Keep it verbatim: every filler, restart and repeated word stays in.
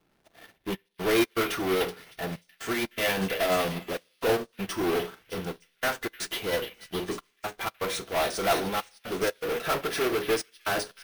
the razor tool and freehand um, like sculpting tool in the crafter's kit with the craft power supply. So that will not have the temperature that this has.